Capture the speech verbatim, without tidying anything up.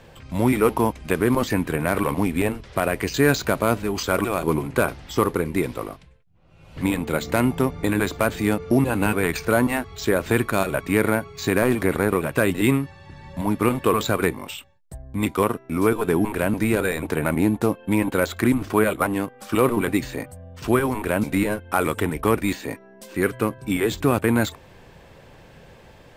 Muy loco, debemos entrenarlo muy bien, para que seas capaz de usarlo a voluntad, sorprendiéndolo. Mientras tanto, en el espacio, una nave extraña, se acerca a la Tierra. ¿Será el guerrero Gataijin? Muy pronto lo sabremos. Nicor, luego de un gran día de entrenamiento, mientras Cream fue al baño, Floru le dice. Fue un gran día, a lo que Nicor dice. Cierto, y esto apenas...